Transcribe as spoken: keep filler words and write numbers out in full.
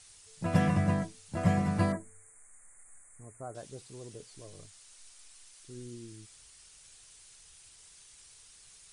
I'll try that just a little bit slower. Three.